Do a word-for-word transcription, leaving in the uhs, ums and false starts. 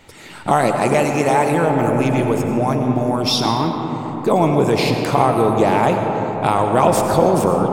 All right, I got to get out of here. I'm going to leave you with one more song, going with a Chicago guy, uh, Ralph Culver.